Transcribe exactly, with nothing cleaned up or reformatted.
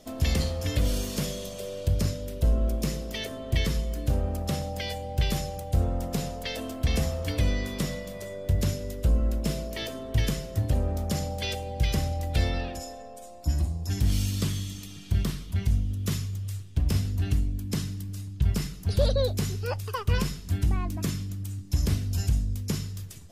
Baba.